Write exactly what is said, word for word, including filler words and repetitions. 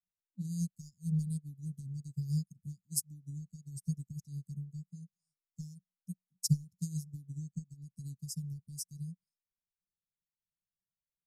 तो ये मैंने वीडियो डेमो दिखाया है। कृपया इस वीडियो को दोस्तों रिक्वेस्ट ये करूँगा कि काट छाट के इस वीडियो को गलत तरीके से ना पेश करें।